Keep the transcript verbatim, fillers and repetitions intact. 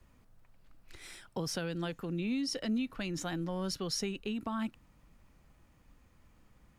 Also in local news, new Queensland laws will see e-bike